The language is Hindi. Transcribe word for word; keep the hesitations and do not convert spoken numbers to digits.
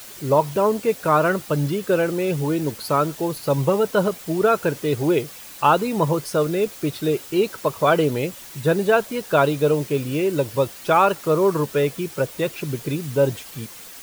लॉकडाउन के कारण पंजीकरण में हुए नुकसान को संभवतः पूरा करते हुए आदि महोत्सव ने पिछले एक पखवाड़े में जनजातीय कारीगरों के लिए लगभग चार करोड़ रुपए की प्रत्यक्ष बिक्री दर्ज की।